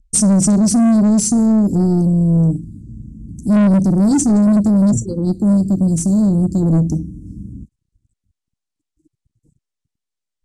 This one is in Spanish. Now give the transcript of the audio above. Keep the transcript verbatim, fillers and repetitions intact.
Si cierras un negocio en, en Monterrey, seguramente van a celebrar con una carne asada o un cabrito.